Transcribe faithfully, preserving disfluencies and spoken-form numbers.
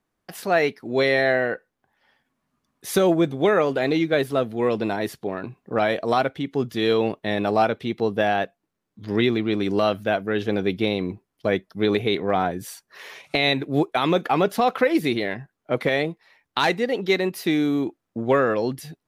that's like where. So with World, I know you guys love World and Iceborne, right? A lot of people do, and a lot of people that really, really love that version of the game, like really hate Rise. And w- I'm a, I'm gonna talk crazy here, okay? I didn't get into World